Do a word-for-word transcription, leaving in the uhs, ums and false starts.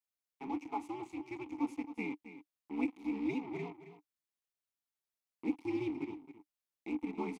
A motivação no sentido de você ter um equilíbrio, um equilíbrio entre dois